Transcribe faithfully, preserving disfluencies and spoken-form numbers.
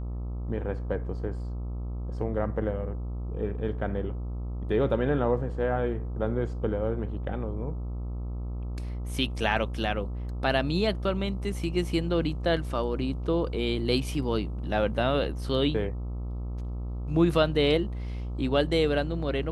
mis respetos, es, es un gran peleador el, el Canelo. Y te digo, también en la U F C hay grandes peleadores mexicanos, ¿no? Sí, claro, claro. Para mí actualmente sigue siendo ahorita el favorito eh, Lazy Boy. La verdad soy sí. muy fan de él. Igual de Brandon Moreno,